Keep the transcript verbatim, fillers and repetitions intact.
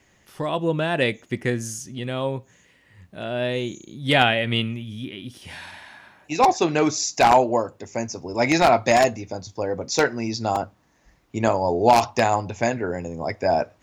problematic because, you know, uh, yeah, I mean, yeah. He's also no stalwart defensively. Like, he's not a bad defensive player, but certainly he's not, you know, a lockdown defender or anything like that.